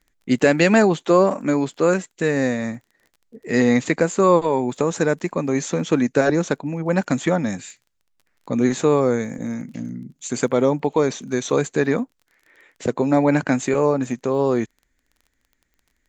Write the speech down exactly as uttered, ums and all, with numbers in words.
Y también me gustó, me gustó este, en este caso, Gustavo Cerati cuando hizo En Solitario sacó muy buenas canciones. Cuando hizo, eh, en- en- se separó un poco de, de Soda Stereo, sacó unas buenas canciones y todo. Y